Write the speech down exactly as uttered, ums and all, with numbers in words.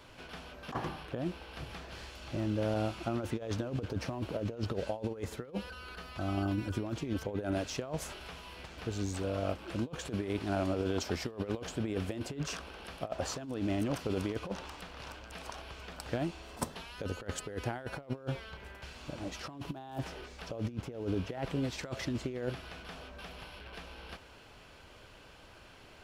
Okay, and uh, I don't know if you guys know, but the trunk uh, does go all the way through. Um, if you want to, you can fold down that shelf. This is, uh, it looks to be, and I don't know that it is for sure, but it looks to be a vintage uh, assembly manual for the vehicle. Okay, got the correct spare tire cover, got a nice trunk mat. It's all detailed with the jacking instructions here.